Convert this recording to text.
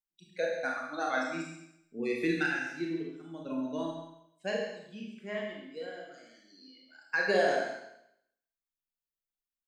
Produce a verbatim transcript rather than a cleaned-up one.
كيت كات بتاع محمود عبد العزيز وفيلم عزيز ومحمد رمضان، فرق جيل كامل. يا يعني حاجه